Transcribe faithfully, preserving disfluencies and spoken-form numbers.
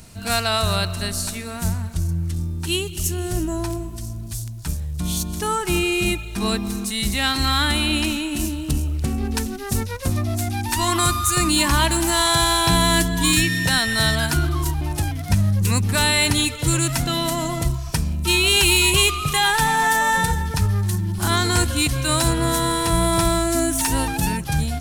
だから私はいつも一人ぼっちじゃない。この次春が来たなら迎えに来ると言ったあの人の嘘つき